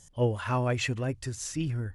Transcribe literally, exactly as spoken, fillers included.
Oh, how I should like to see her.